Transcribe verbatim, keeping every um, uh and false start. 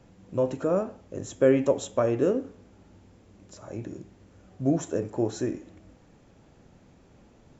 Nautica and Sperry Top Spider, Boost and Kose